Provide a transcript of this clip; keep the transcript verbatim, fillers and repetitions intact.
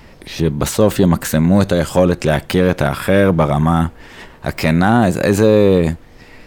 שבסוף ימקסמו את היכולת להכיר את האחר ברמה הכנה, איזה,